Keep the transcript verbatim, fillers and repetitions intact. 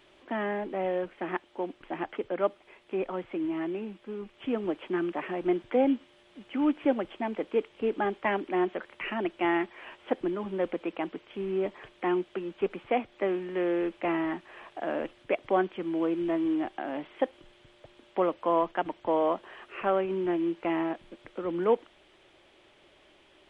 ការដែលសហគមន៍សហភាពអឺរ៉ុបគេឲ្យសញ្ញានេះគឺជាងមួយឆ្នាំទៅហើយមែនទែនយូរជាងមួយឆ្នាំទៅទៀតគេបានតាមដានស្ថានភាពសិទ្ធិមនុស្សនៅប្រទេសកម្ពុជាតាំងពីជាពិសេសទៅលើការពាក់ព័ន្ធជាមួយនឹងសិទ្ធិពលករកម្មករហើយនឹងការរំលោភ